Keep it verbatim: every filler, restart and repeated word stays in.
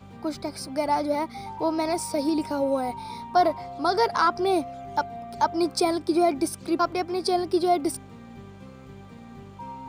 कुछ टेक्स्ट वगैरह जो है वो मैंने सही लिखा हुआ है। पर मगर आपने अप, अपने चैनल की जो है डिस्क्रिप्शन आपने अपने चैनल की जो है